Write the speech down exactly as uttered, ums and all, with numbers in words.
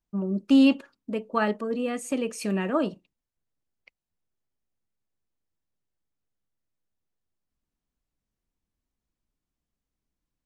como un tip de cuál podrías seleccionar hoy.